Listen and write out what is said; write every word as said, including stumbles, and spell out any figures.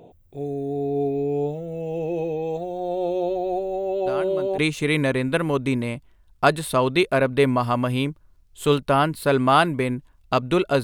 ਪ੍ਰਧਾਨ ਮੰਤਰੀ ਸ਼੍ਰੀ ਨਰੇਂਦਰ ਮੋਦੀ ਨੇ ਅੱਜ ਸਾਊਦੀ ਅਰਬ ਦੇ ਮਹਾਮਹਿਮ ਸੁਲਤਾਨ ਸਲਮਾਨ ਬਿਨ ਅਬਦੁਲਅਜ਼ੀਜ਼